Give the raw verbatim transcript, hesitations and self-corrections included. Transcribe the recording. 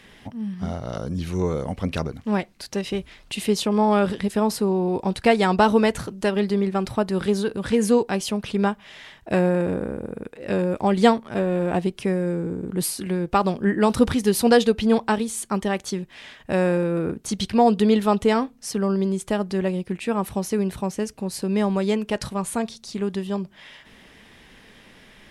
Mmh. Euh, niveau euh, empreinte carbone. Ouais, tout à fait. Tu fais sûrement euh, référence au... En tout cas, il y a un baromètre d'avril deux mille vingt-trois de Réseau, réseau Action Climat euh, euh, en lien euh, avec euh, le, le, pardon, l'entreprise de sondage d'opinion Harris Interactive. Euh, typiquement, en deux mille vingt et un, selon le ministère de l'Agriculture, un Français ou une Française consommait en moyenne quatre-vingt-cinq kilos de viande.